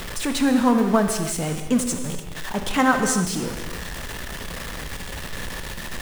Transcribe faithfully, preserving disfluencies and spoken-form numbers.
Let's return home at once, he said, instantly. I cannot listen to you.